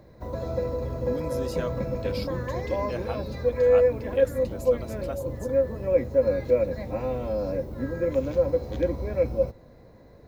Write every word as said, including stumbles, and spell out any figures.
Unsicher und mit der Schultüte in der Hand betraten die Erstklässler das Klassenzimmer.